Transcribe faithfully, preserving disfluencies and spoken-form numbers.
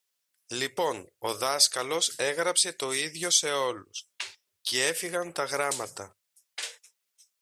Λοιπόν, ο δάσκαλος έγραψε το ίδιο σε όλους, κι έφυγαν τα γράμματα.